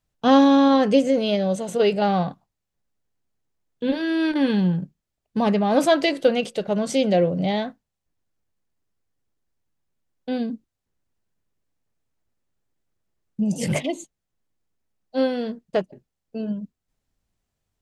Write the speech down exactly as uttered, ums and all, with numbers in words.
ああ、ディズニーへのお誘いが。うーん。まあでも、あのさんと行くとね、きっと楽しいんだろうね。うん。難しい。うん。だって、うん。